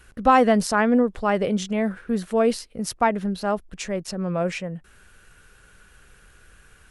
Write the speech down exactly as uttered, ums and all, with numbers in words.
Goodbye then, Simon, replied the engineer, whose voice, in spite of himself, betrayed some emotion.